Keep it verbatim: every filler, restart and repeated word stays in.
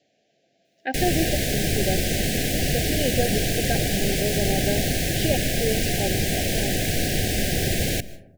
After this incident, the teenager would pick up the neighbors whenever she experienced problems at home.